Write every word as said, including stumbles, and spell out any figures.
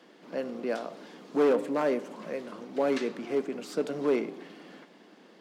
and their way of life and why they behave in a certain way.